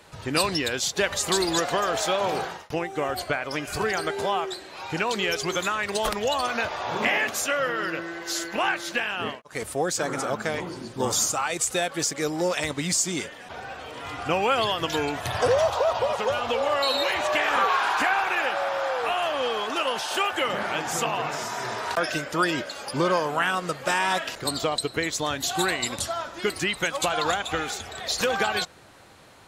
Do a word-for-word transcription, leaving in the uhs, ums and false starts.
Quinones steps through reverse. Oh, point guards battling. Three on the clock. Quinones with a nine one one. Answered. Splashdown. Okay, four seconds. Okay. A little sidestep just to get a little angle, but you see it. Noel on the move. Goes around the world. Weekend. Count it. Oh, little sugar and sauce. Arcing three. Little around the back. Comes off the baseline screen. Good defense by the Raptors. Still got his.